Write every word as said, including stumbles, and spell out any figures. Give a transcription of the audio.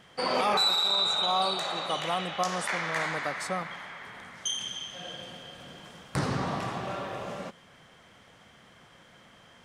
Άστοχος, φάουλ του Καμπράνη πάνω στον Μεταξά.